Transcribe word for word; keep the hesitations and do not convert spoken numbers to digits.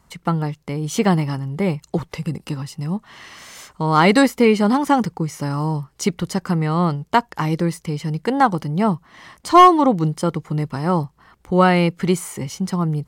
직방 갈 때 이 시간에 가는데 오, 되게 늦게 가시네요. 어, 아이돌 스테이션 항상 듣고 있어요. 집 도착하면 딱 아이돌 스테이션이 끝나거든요. 처음으로 문자도 보내봐요. 보아의 브리스 신청합니다